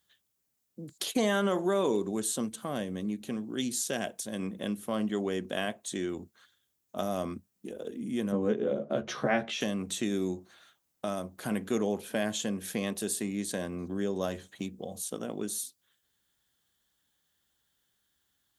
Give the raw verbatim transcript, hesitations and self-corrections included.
can erode with some time, and you can reset and and find your way back to um you know a, attraction to um kind of good old-fashioned fantasies and real life people. So that was